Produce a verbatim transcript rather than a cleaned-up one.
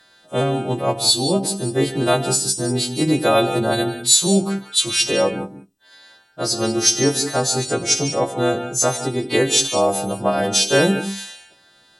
ähm, und absurd. In welchem Land ist es nämlich illegal, in einem Zug zu sterben? Also wenn du stirbst, kannst du dich da bestimmt auf eine saftige Geldstrafe nochmal einstellen.